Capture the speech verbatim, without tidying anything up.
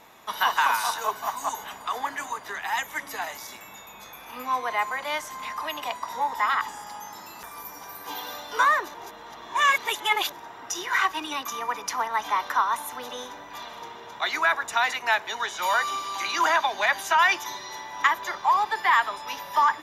So cool. I wonder what they're advertising. Well, whatever it is, they're going to get coal fast. Mom! Do you have any idea what a toy like that costs, sweetie? Are you advertising that new resort? Do you have a website? After all the battles we fought